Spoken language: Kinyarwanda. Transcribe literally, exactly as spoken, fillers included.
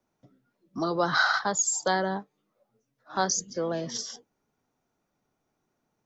Mu ba Hustler (Hustlers)